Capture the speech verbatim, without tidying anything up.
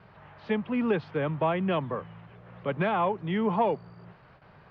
Simply list them by number. But now, New Hope.